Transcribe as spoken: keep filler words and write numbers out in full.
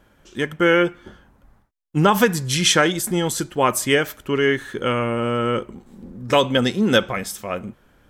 jakby nawet dzisiaj istnieją sytuacje, w których e, dla odmiany inne państwa